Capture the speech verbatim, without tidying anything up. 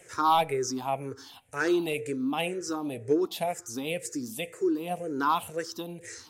Tage. Sie haben eine gemeinsame Botschaft. Selbst die säkulären Nachrichten